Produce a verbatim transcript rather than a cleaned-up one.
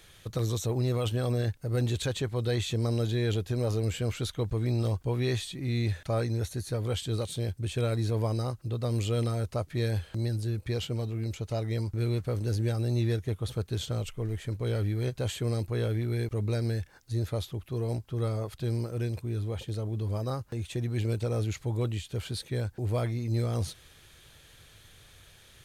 Teraz został unieważniony, będzie trzecie podejście. Mam nadzieję, że tym razem się wszystko powinno powieść i ta inwestycja wreszcie zacznie być realizowana. Dodam, że na etapie między pierwszym a drugim przetargiem były pewne zmiany, niewielkie, kosmetyczne, aczkolwiek się pojawiły. Też się nam pojawiły problemy z infrastrukturą, która w tym rynku jest właśnie zabudowana i chcielibyśmy teraz już pogodzić te wszystkie uwagi i niuanse.